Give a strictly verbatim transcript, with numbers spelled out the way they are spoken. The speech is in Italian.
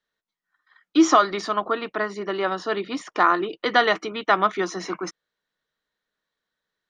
I soldi sono quelli presi dagli evasori fiscali e dalle attività mafiose sequestrate.